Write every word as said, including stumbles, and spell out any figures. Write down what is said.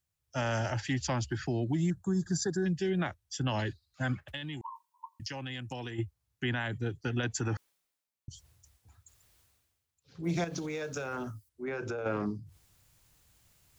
uh, a few times before. Were you, were you considering doing that tonight? Um, anyway, Johnny and Bolly being out that, that led to the. We had we had uh, we had um,